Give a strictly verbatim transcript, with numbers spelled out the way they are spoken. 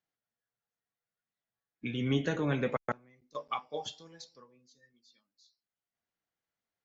Limita con el departamento Apóstoles, provincia de Misiones.